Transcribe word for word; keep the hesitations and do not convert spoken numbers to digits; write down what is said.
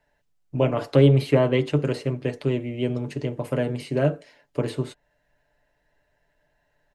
Bueno, estoy en mi ciudad de hecho, pero siempre estuve viviendo mucho tiempo fuera de mi ciudad, por eso